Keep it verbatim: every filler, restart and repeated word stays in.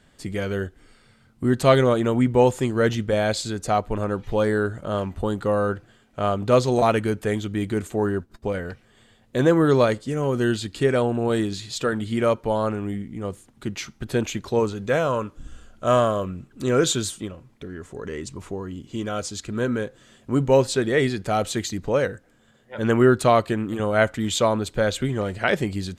together. We were talking about, you know, we both think Reggie Bass is a top one hundred player, um, point guard, um, does a lot of good things, would be a good four-year player. And then we were like, you know, there's a kid Illinois is starting to heat up on, and we, you know, could tr- potentially close it down. Um, you know, this is, you know, three or four days before he, he announced his commitment. And we both said, yeah, he's a top sixty player. Yep. And then we were talking, you know, after you saw him this past week, you're like, I think he's a